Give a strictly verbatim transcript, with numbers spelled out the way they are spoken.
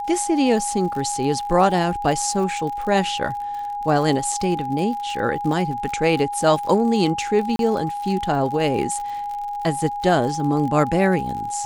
This idiosyncrasy is brought out by social pressure, while in a state of nature it might have betrayed itself only in trivial and futile ways, as it does among barbarians.